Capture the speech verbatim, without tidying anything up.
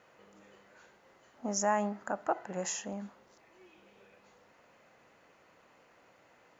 зайка попляши